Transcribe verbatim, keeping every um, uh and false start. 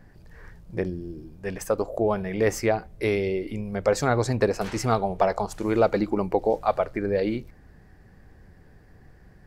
del, del status quo en la iglesia, eh, y me pareció una cosa interesantísima como para construir la película un poco a partir de ahí.